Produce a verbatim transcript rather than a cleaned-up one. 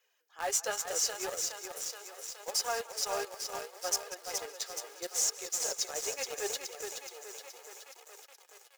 Heißt das, dass wir uns aushalten sollten? Was können wir denn tun? Jetzt gibt es da zwei Dinge, die wir tun.